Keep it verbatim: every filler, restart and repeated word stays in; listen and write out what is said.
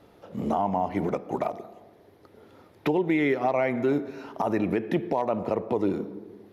நாம் ஆகிவிடக்கூடாது. தோல்வியை ஆராய்ந்து அதில் வெற்றி பாடம் கற்பது